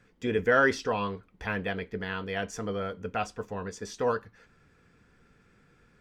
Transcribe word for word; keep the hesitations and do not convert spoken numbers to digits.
due to very strong pandemic demand. They had some of the, the best performance, historic